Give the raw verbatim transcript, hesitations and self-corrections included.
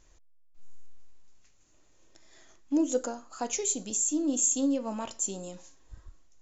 музыка хочу себе синий синего мартини